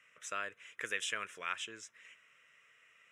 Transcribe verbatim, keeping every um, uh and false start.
side because they've shown flashes.